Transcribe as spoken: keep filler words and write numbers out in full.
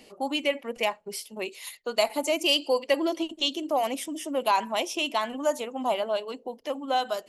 কবিদের প্রতি আকৃষ্ট হই। তো দেখা যায় যে এই কবিতাগুলো থেকেই কিন্তু অনেক সুন্দর সুন্দর গান হয়, সেই গানগুলো যেরকম ভাইরাল হয় ওই কবিতাগুলো বা